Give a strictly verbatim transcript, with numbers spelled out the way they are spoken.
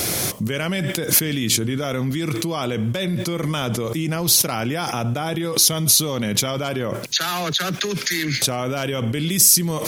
Veramente felice di dare un virtuale bentornato in Australia a Dario Sansone. Ciao Dario. Ciao, ciao a tutti. Ciao Dario, bellissimo